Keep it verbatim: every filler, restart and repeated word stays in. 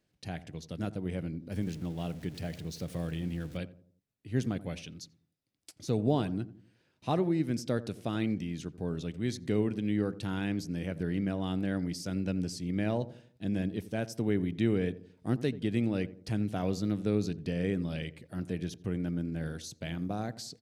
tactical stuff. Not that we haven't, I think there's been a lot of good tactical stuff already in here, but here's my questions. So one, how do we even start to find these reporters? Like, do we just go to the New York Times and they have their email on there and we send them this email? And then if that's the way we do it, aren't they getting like ten thousand of those a day? And like, aren't they just putting them in their spam box?